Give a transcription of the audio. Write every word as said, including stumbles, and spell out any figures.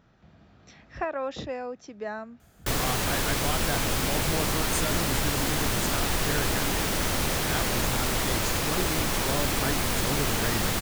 Хорошая у тебя. Uh, I, I bought that. Baltimore front seven was going to be able to stop Derrick Henry. That was not the case. twenty-eight twelve Titans over the Ravens.